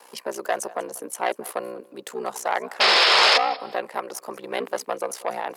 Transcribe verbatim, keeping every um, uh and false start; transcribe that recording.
nicht mehr so ganz, ob man das in Zeiten von MeToo noch sagen kann. Aber, und dann kam das Kompliment, was man sonst vorher einfach